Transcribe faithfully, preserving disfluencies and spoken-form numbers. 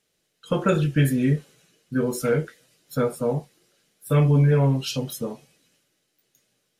trois place du Pézier, zéro cinq, cinq cents Saint-Bonnet-en-Champsaur